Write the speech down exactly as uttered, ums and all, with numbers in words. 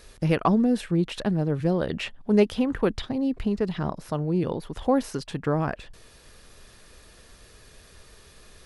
They had almost reached another village when they came to a tiny painted house on wheels with horses to draw it.